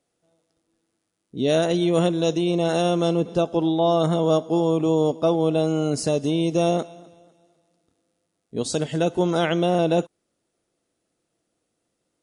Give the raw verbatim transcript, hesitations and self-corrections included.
يا أيها الذين آمنوا اتقوا الله وقولوا قولا سديدا يصلح لكم أعمالكم